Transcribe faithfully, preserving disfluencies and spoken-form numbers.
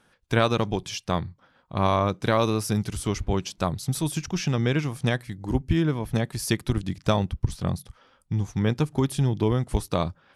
трябва да работиш там. А, трябва да се интересуваш повече там. В смисъл всичко ще намериш в някакви групи или в някакви сектори в дигиталното пространство. Но в момента, в който си неудобен, какво става?